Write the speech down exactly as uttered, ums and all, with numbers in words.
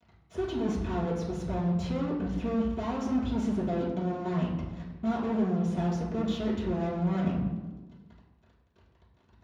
Such pilots will spend two or three thousand pieces of eight in a night, not leaving themselves a good shirt to wear in the morning.